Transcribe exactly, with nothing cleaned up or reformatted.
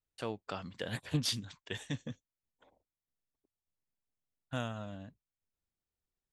ちゃおうか、みたいな感じになって。はい。